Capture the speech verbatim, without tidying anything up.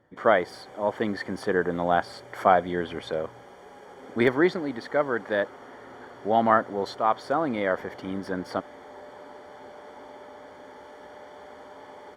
price, all things considered, in the last five years or so. We have recently discovered that Walmart will stop selling A R fifteens and some